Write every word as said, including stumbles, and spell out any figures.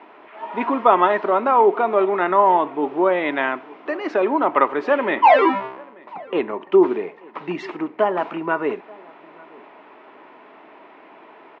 Disculpa, maestro, andaba buscando alguna notebook buena. ¿Tenés alguna para ofrecerme? En octubre, disfruta la primavera.